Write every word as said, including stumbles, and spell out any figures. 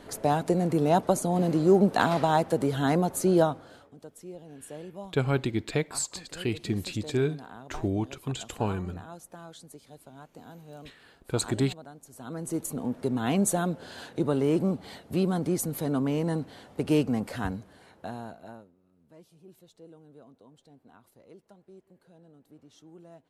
Expertinnen, die Lehrpersonen, die Jugendarbeiter, die Heimerzieher und Erzieherinnen selber. Der heutige Text trägt den Titel Tod und Träumen. Das Gedicht dann zusammensitzen und gemeinsam überlegen, wie man diesen Phänomenen begegnen kann. Äh, äh, welche Hilfestellungen wir unter Umständen auch für Eltern bieten können und wie die Schule